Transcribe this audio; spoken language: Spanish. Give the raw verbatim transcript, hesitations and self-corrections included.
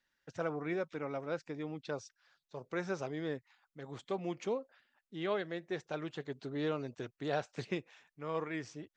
estar aburrida, pero la verdad es que dio muchas sorpresas. A mí me, me gustó mucho. Y obviamente esta lucha que tuvieron entre Piastri, Norris y,